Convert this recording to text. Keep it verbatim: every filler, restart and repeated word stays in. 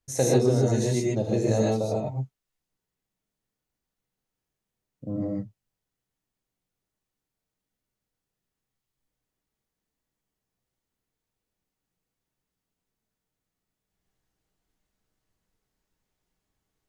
لسه الجزء ما نزلش يتنفذني أنا بصراحة. مم.